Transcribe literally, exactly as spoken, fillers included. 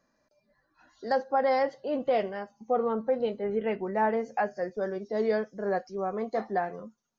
Las paredes internas forman pendientes irregulares hasta el suelo interior relativamente plano.